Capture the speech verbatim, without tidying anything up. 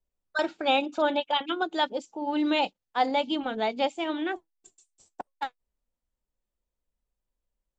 और फ्रेंड्स होने का ना मतलब स्कूल में अलग ही मजा है। जैसे हम ना